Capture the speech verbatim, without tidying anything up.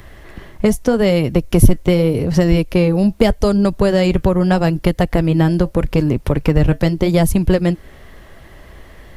Esto de, de que se te, o sea, de que un peatón no pueda ir por una banqueta caminando porque, le, porque de repente ya simplemente